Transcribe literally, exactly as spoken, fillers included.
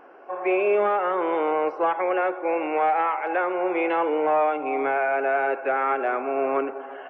ربي وأنصح لكم وأعلم من الله ما لا تعلمون